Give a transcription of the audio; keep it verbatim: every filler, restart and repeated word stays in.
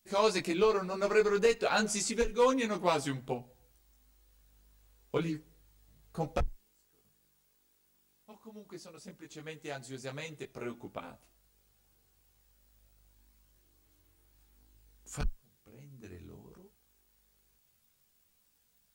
cose che loro non avrebbero detto, anzi si vergognano quasi un po'. O li compatiscono. O comunque sono semplicemente ansiosamente preoccupati. Far comprendere loro